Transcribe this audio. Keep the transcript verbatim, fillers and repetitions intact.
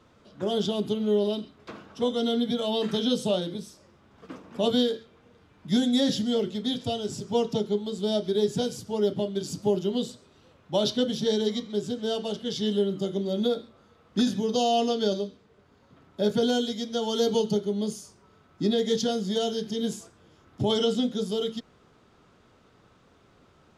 branş antrenörü olan çok önemli bir avantaja sahibiz. Tabii gün geçmiyor ki bir tane spor takımımız veya bireysel spor yapan bir sporcumuz başka bir şehre gitmesin veya başka şehirlerin takımlarını biz burada ağırlamayalım. Efeler Ligi'nde voleybol takımımız, yine geçen ziyaret ettiğiniz Poyraz'ın kızları ki